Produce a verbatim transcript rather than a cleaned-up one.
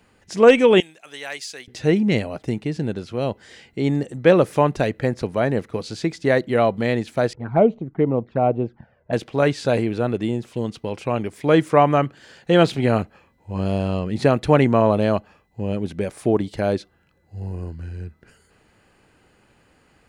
It's legal in the A C T now, I think, isn't it, as well? In Belafonte, Pennsylvania, of course, a sixty-eight-year-old man is facing a host of criminal charges as police say he was under the influence while trying to flee from them. He must be going, wow, he's going twenty mile an hour. Well, it was about forty kays. Oh, man.